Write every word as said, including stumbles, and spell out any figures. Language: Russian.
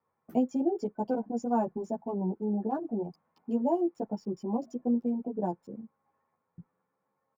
Эти люди, которых называют незаконными иммигрантами, являются, по сути, мостиком для интеграции.